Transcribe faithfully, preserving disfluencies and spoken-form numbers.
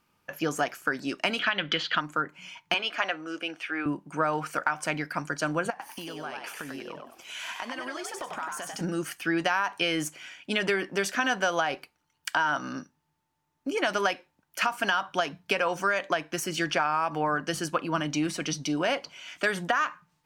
it feels like for you. Any kind of discomfort, any kind of moving through growth or outside your comfort zone, what does that feel, feel like, like for, for you? you? And then and a really, really simple, simple process, process to move through that is, you know, there, there's kind of the like, um, you know, the like toughen up, like get over it, like this is your job or this is what you want to do, so just do it. There's that